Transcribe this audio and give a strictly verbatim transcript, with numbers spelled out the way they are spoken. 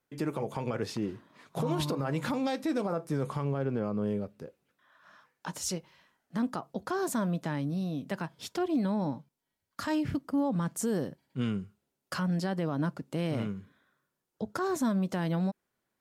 言ってるかも考えるし、この人何考えてるのかなっていうのを考えるのよ、あの映画って。私、なんかお母さんみたいに、だから一人の回復を待つ患者ではなくて、うん、お母さんみたいに思